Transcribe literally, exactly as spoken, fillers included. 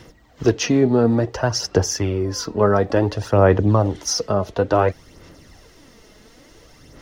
The tumor metastases were identified months after diagnosis.